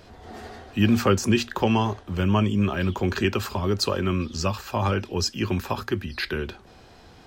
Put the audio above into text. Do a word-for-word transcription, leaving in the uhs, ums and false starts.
Jedenfalls nicht, wenn man ihnen eine konkrete Frage zu einem Sachverhalt aus ihrem Fachgebiet stellt.